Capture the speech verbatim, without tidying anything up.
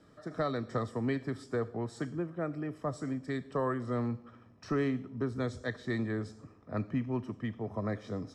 Practical and transformative step will significantly facilitate tourism, trade, business exchanges, and people-to-people connections.